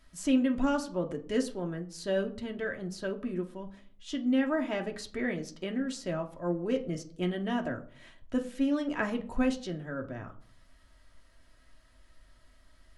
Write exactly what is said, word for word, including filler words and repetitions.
It seemed impossible that this woman, so tender and so beautiful, should never have experienced in herself or witnessed in another the feeling I had questioned her about.